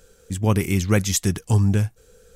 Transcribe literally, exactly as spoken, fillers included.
is what it is registered under.